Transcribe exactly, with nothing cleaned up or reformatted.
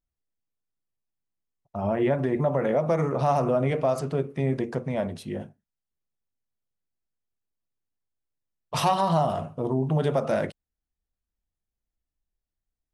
हाँ यार देखना पड़ेगा, पर हाँ हल्द्वानी के पास है तो इतनी दिक्कत नहीं आनी चाहिए। हाँ हाँ हाँ, रूट मुझे पता है।